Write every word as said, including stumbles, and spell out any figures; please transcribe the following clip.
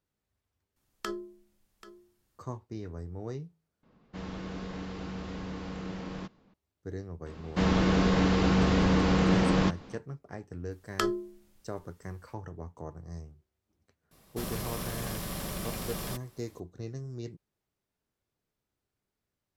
ខុសពីអ្វីមួយរឿងអ្វីមួយចិត្តនឹងផ្អែកទៅលើការចោទប្រកាន់ខុសរបស់គាត់នឹងឯងឧទាហរណ៍ថាគាត់គិតថាគេគ្រប់គ្នានឹងមាន